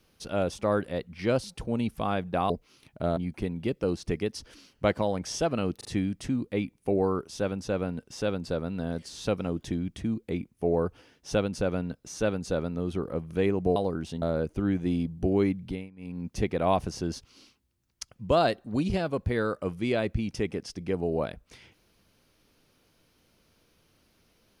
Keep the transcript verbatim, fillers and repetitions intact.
uh, start at just twenty-five dollars. Uh, you can get those tickets by calling seven oh two, two eight four, seven seven seven seven. That's seven oh two, two eight four, seven seven seven seven. Those are available uh, through the Boyd Gaming ticket offices. But we have a pair of V I P tickets to give away.